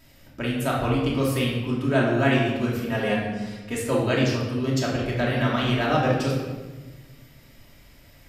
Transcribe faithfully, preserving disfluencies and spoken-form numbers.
Prentza politiko zein kultural ugari dituen finalean, kezka ugari sortu duen txapelketaren amaiera da bertso.